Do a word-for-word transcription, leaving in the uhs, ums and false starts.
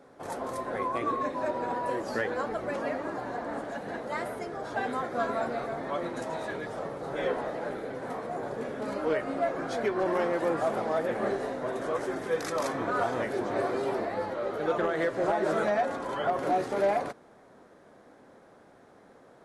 Great, thank you. Great. Welcome right here. Last single shot. Wait, just get one right here, brother. I'll come right here. You're looking right here for one. Nice for that. Nice for that.